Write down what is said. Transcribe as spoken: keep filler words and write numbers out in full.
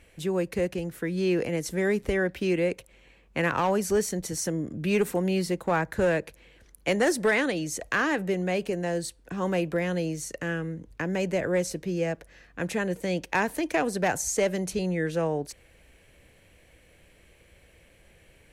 enjoy cooking for you, and it's very therapeutic. And I always listen to some beautiful music while I cook. And those brownies, I have been making those homemade brownies. Um, I made that recipe up. I'm trying to think. I think I was about seventeen years old.